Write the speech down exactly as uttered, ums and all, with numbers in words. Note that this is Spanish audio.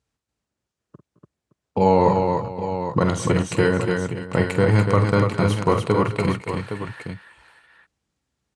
O, bueno, sí, hay que ver, hay que ver esa parte del transporte porque